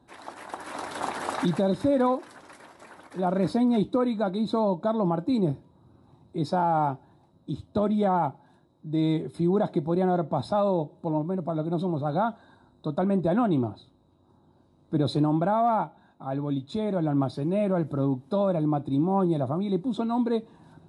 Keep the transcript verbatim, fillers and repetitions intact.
Y tercero, la reseña histórica que hizo Carlos Martínez. Esa historia de figuras que podrían haber pasado, por lo menos para los que no somos acá, totalmente anónimas. Pero se nombraba al bolichero, al almacenero, al productor, al matrimonio, a la familia, y puso nombre